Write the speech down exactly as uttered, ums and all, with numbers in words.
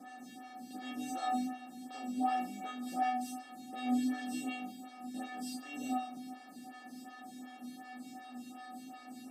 It is up to widen the cuts in his regime and to speed up.